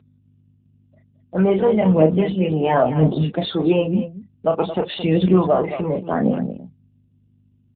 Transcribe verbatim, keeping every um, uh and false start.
A més, el llenguatge és lineal, mentre que sovint la percepció és global i simultània.